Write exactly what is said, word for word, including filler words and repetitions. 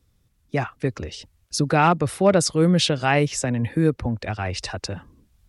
Ja, wirklich. Sogar bevor das Römische Reich seinen Höhepunkt erreicht hatte.